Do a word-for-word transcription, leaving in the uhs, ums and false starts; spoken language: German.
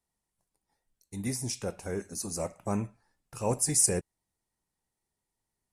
In diesem Stadtteil, so sagt man, traut sich selbst